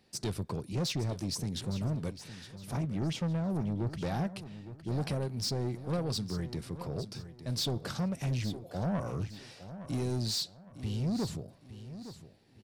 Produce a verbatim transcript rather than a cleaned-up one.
It's difficult. Yes, you have these things going on, but five years from now, when you look back, you look at it and say, well, that wasn't very difficult. And so come as you are is beautiful.